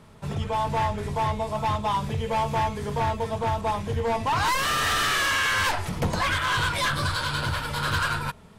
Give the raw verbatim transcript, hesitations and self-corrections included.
Biggie bomb bomb, biggie bomb bomb bomb bomb, biggie bomb bomb, biggie bomb bomb bomb bomb, biggie bomb bomb.